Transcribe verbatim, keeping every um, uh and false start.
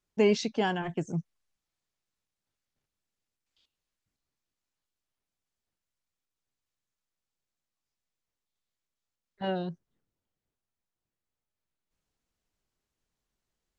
değişik yani herkesin. Evet.